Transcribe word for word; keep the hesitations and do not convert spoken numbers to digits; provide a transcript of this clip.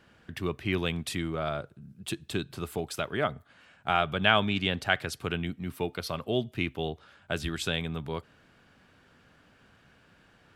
to appealing to, uh, to, to, to the folks that were young. Uh, but now media and tech has put a new, new focus on old people, as you were saying in the book.